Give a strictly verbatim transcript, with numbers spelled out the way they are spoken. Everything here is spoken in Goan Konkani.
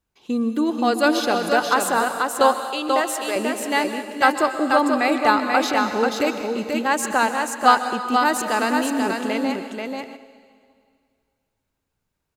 हिंदू हो जो शब्द आसा तो इंडस व्हॅलींतल्यान ताचो उगम मेळटा अशें भोवतेक इतिहासकार वा इतिहासकारांनी म्हटलेलें.